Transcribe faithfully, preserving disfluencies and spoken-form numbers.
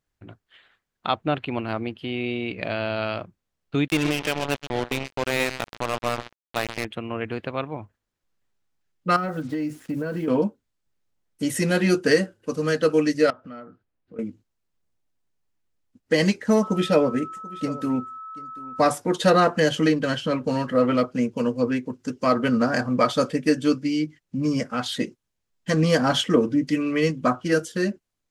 না। আপনার কি মনে হয় আমি কি আহ দুই তিন মিনিটের মধ্যে বোর্ডিং করে তারপর আবার ফ্লাইটের জন্য রেডি হতে পারবো? আপনার যেই সিনারিও, এই সিনারিওতে প্রথমে এটা বলি যে আপনার ওই প্যানিক খাওয়া খুবই স্বাভাবিক, কিন্তু পাসপোর্ট ছাড়া আপনি আসলে ইন্টারন্যাশনাল কোনো ট্রাভেল আপনি কোনোভাবেই করতে পারবেন না। এখন বাসা থেকে যদি নিয়ে আসে, হ্যাঁ নিয়ে আসলো, দুই তিন মিনিট বাকি আছে,